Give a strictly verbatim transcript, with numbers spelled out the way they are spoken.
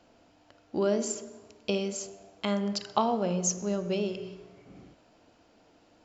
was, is, and always will be.